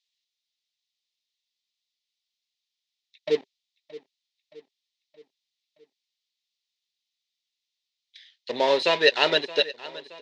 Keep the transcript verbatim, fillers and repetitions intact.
طب ما هو صاحبي عمل الت...